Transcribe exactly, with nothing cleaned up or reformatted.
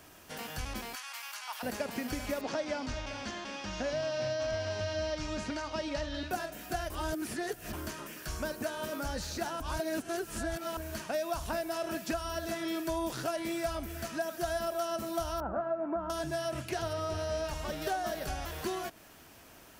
على كابتن بيك يا مخيم. هاي واسمع يا البدك عمزت مدام الشعر تتسمع. ايوه احنا رجال المخيم لغير الله ما نركع.